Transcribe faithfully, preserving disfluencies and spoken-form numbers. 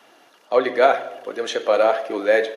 Ao ligar, podemos reparar que o L E D